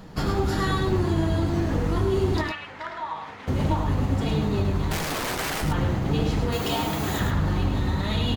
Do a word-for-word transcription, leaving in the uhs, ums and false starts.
เข้าข้างมึงก็นี่ไงก็บอกไม่บอกให้มึงใจเย็นๆนะมันไม่ได้ช่วยแก้ปัญหาอะไรไง